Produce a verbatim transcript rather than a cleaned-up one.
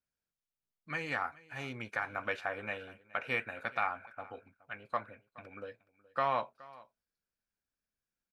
ไม่อยากให้มีการนำไปใช้ในประเทศไหนก็ตามครับผมอันนี้ความเห็นของผมเลยก็